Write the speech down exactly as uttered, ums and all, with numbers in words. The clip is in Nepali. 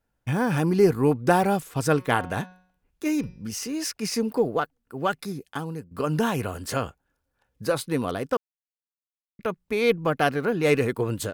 यहाँ हामीले रोप्दा र फसल काट्दा केही विशेष किसिमको वाकवाकी आउने गन्ध आइरहन्छ जसले मलाई त पेट बटारेर ल्याइरहेको हुन्छ।